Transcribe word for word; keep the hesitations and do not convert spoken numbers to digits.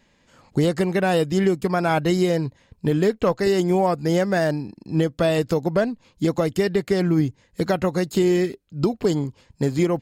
ku yeken gana ya dilyo kimana de yen ne lek to ke nyuot ne yemen ne pe to kuben ye ko ke de ke lui e ka to ke chi dupin ne zero